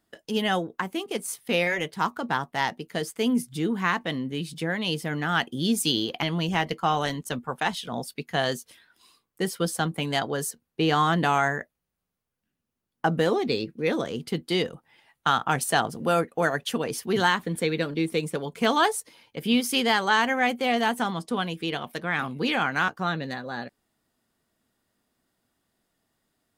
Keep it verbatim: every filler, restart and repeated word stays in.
you know, I think it's fair to talk about that because things do happen. These journeys are not easy. And we had to call in some professionals because this was something that was beyond our ability, really, to do uh, ourselves or, or our choice. We laugh and say we don't do things that will kill us. If you see that ladder right there, that's almost twenty feet off the ground. We are not climbing that ladder.